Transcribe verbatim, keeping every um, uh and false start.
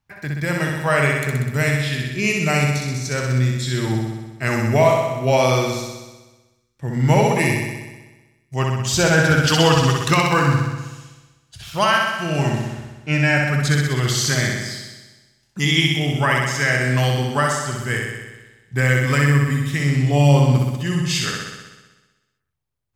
at the Democratic Convention in nineteen seventy-two and what was promoted for Senator George McGovern's platform in that particular sense. The Equal Rights Act and all the rest of it that later became law in the future.